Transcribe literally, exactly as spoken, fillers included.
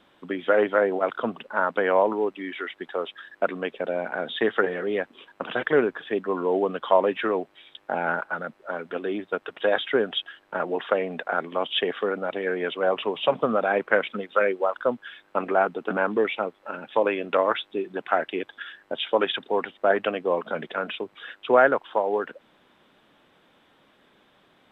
will be very, very welcomed uh, by all road users, because that'll make it a, a safer area, and particularly the Cathedral Row and the College Row. Uh, and I, I believe that the pedestrians uh, will find a lot safer in that area as well. So it's something that I personally very welcome. I'm glad that the members have uh, fully endorsed the, the Part eight. That's fully supported by Donegal County Council. So I look forward